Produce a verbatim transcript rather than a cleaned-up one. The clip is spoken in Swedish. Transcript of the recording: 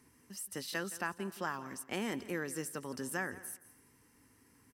to show-stopping flowers and irresistible desserts.